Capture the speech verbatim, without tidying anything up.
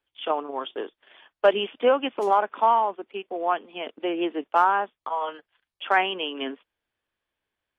showing horses. But he still gets a lot of calls of people wanting him, his advice on training and